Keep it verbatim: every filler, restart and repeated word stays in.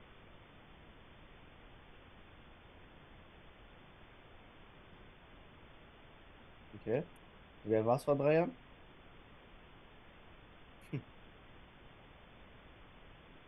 Okay. Wer war's vor drei Jahren?